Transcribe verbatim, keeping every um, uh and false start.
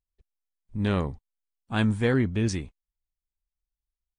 No. I'm very busy.